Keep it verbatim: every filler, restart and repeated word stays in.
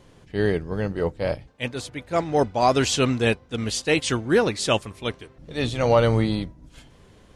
period, we're going to be okay. And does it become more bothersome that the mistakes are really self-inflicted? It is. You know what? And we,